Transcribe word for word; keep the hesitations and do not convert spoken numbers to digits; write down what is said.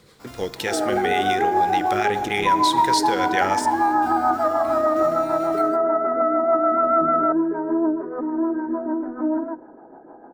Podcast med mig, Ronny Berggren, som kan stödjas.